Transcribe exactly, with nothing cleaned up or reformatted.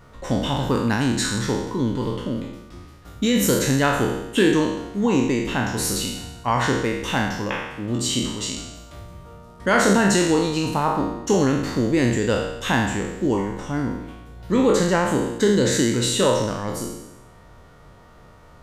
恐怕会难以承受更多的痛苦。因此，陈家甫最终未被判处死刑，而是被判处了无期徒刑。然而，审判结果一经发布，众人普遍觉得判决过于宽容。如果陈家甫真的是一个孝顺的儿子，